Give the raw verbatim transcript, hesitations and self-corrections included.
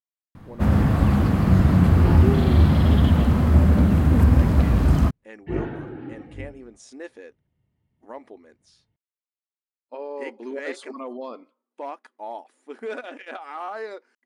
And Wilbur, and can't even sniff it, Rumplemints. Oh, Blue Ice one oh one. Fuck off. I,